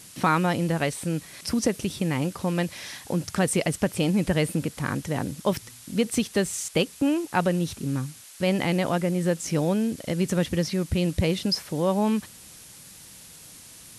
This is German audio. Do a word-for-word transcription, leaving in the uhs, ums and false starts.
Pharmainteressen zusätzlich hineinkommen und quasi als Patienteninteressen getarnt werden. Oft wird sich das decken, aber nicht immer. Wenn eine Organisation, wie zum Beispiel das European Patients Forum,